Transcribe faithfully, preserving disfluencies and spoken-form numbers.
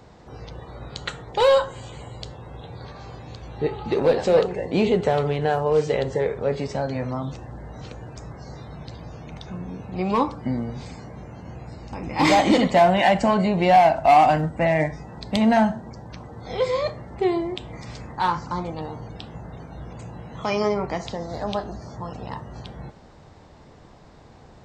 What, so you should tell me now. What was the answer? What did you tell your mom? Limo? Mm. Yeah, you should tell me. I told you, Bia. Oh, unfair. Yun na. Ah, ano na lang. Ako yung question. What? Oh, yeah.